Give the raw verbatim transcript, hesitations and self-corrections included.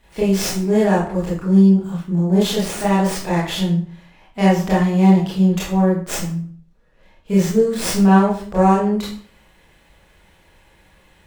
face lit up with a gleam of malicious satisfaction as Diana came towards him. His loose mouth broadened